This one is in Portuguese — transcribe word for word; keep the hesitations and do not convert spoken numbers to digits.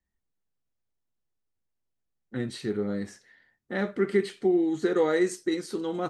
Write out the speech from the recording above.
Anti-heróis. É porque, tipo, os heróis pensam numa